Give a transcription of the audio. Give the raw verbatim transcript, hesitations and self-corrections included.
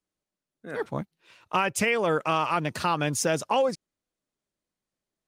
Yeah. Fair point. Uh, Taylor uh, on the comments says, always